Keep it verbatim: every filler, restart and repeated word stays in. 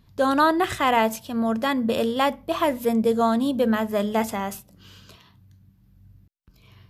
دانا نخرد که مردن به علت به از زندگانی به مذلت است.